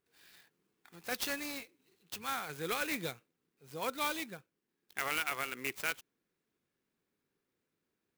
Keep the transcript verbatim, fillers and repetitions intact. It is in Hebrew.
מצד שני, תשמע, זה לא הליגה. זה עוד לא הליגה. אבל, אבל מצד